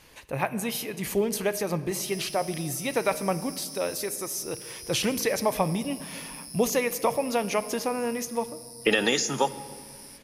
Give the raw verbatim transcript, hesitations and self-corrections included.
Dann hatten sich die Fohlen zuletzt ja so ein bisschen stabilisiert. Da dachte man, gut, da ist jetzt das, das Schlimmste erstmal vermieden. Muss er jetzt doch um seinen Job zittern in der nächsten Woche? In der nächsten Woche